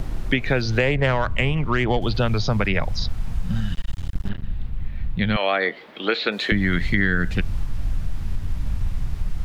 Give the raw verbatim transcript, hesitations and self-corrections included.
because they now are angry at what was done to somebody else. You know, I listened to you here today.